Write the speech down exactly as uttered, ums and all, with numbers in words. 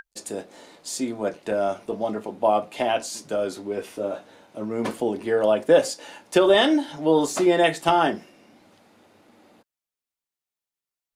to see what uh, the wonderful Bob Katz does with uh, a room full of gear like this. Till then, we'll see you next time.